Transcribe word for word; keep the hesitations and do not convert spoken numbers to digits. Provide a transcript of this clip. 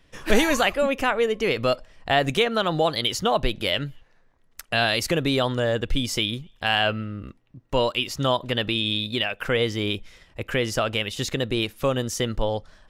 But he was like, oh, we can't really do it. But uh, the game that I'm wanting, it's not a big game. Uh, it's going to be on the, the P C. Um, but it's not going to be, you know, crazy, a crazy sort of game. It's just going to be fun and simple.